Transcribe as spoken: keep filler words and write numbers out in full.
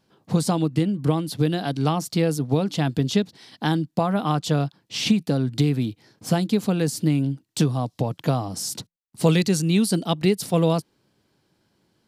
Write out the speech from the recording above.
Husamuddin, bronze winner at last year's World Championships, and para archer Sheetal Devi. Thank you for listening to our podcast. For latest news and updates, follow us